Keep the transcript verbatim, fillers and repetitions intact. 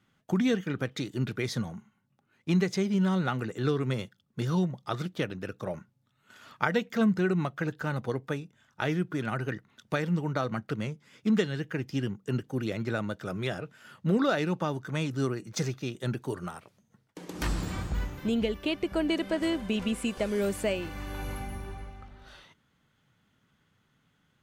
குடியேறிகள் பற்றி இன்று பேசினோம். இந்த செய்தியினால் நாங்கள் எல்லோருமே மிகவும் அதிர்ச்சி அடைந்திருக்கிறோம். அடைக்கலம் தேடும் மக்களுக்கான பொறுப்பை ஐரோப்பிய நாடுகள் பகிர்ந்து கொண்டால் மட்டுமே இந்த நெருக்கடி தீரும் என்று கூறிய அஞ்சலா மெர்க்கல் அம்மையார் முழு ஐரோப்பாவுக்குமே இது ஒரு எச்சரிக்கை என்று கூறினார். நீங்கள் கேட்டுக்கொண்டிருப்பது பிபிசி தமிழோசை.